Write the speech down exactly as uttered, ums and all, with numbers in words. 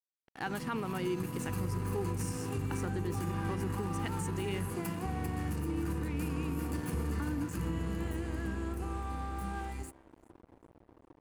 Annars hamnar man ju i mycket så här konsumtions... Alltså att det blir så mycket konsumtionshets. Så det är...